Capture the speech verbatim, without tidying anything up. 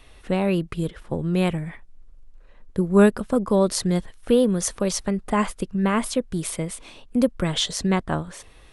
very beautiful mirror. The work of a goldsmith famous for his fantastic masterpieces in the precious metals.